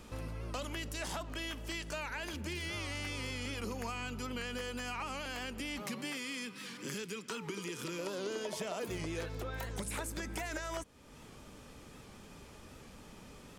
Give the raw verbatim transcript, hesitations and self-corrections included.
رميتي حبي في قاع البير، هو عنده المال انا عادي كبير، هذا القلب اللي خرج عليا كنت حسبك انا